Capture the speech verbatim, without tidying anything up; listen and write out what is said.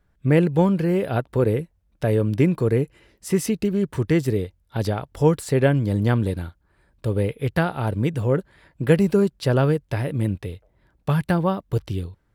Melbourne ᱨᱮ ᱟᱫ ᱯᱚᱨᱮ ᱛᱟᱭᱚᱢ ᱫᱤᱱ ᱠᱚᱨᱮ ᱥᱤᱥᱤᱴᱤᱵᱷᱤ ᱯᱷᱩᱴᱮᱡᱽ ᱨᱮ ᱟᱡᱟᱜ ᱯᱷᱳᱨᱰ ᱥᱮᱰᱟᱱ ᱧᱮᱞᱧᱟᱢ ᱞᱮᱱᱟ, ᱛᱚᱵᱮ ᱮᱴᱟᱜ ᱟᱨ ᱢᱤᱫᱦᱚᱲ ᱜᱟᱹᱰᱤ ᱫᱚᱭ ᱪᱟᱞᱟᱣ ᱮᱫ ᱛᱟᱦᱮᱸ ᱢᱮᱱᱛᱮ ᱯᱟᱦᱴᱟᱣᱟᱜ ᱯᱟᱹᱛᱭᱟᱹᱣ ᱾